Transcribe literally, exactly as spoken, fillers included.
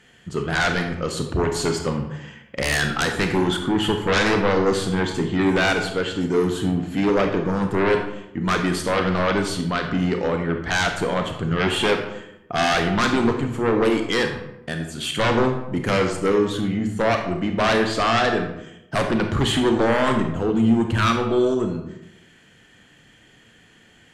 of having a support system. And I think it was crucial for any of our listeners to hear that, especially those who feel like they're going through it. You might be a starving artist. You might be on your path to entrepreneurship. Uh, you might be looking for a way in. And it's a struggle because those who you thought would be by your side and helping to push you along and holding you accountable and